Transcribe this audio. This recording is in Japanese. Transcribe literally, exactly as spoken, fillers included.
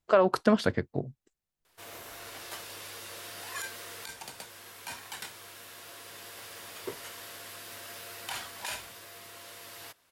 から送ってました、結構。